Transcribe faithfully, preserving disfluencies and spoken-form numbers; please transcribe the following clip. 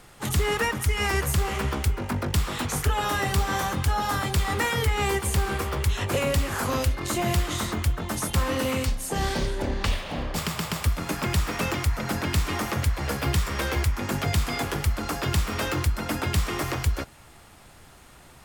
Тебе птицы строй ладонями лица. Или хочешь спалиться?